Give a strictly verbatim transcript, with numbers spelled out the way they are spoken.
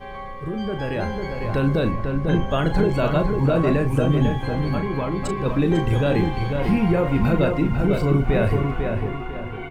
रुंद दऱ्या, दलदल दलदल पाणथळ जागा, बुडालेल्या जमीन आणि वाळूचे तपलेले ढिगारे ही या विभागातील भूस्वरूपे आहेत.